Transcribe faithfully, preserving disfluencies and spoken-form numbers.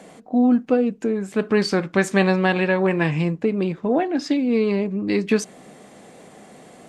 culpa. Entonces el profesor, pues menos mal era buena gente y me dijo, bueno, sí, eh, ellos